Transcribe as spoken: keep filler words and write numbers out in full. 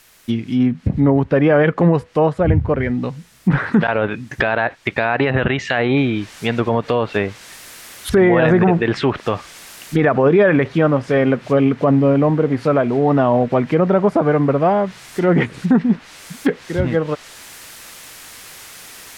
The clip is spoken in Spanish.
Y, y me gustaría ver cómo todos salen corriendo. Claro, te, cagar- te cagarías de risa ahí viendo cómo todos se, se Sí, así mueren de- como, del susto. mira, podría haber elegido, no sé, el- cual- cuando el hombre pisó la luna o cualquier otra cosa, pero en verdad creo que creo que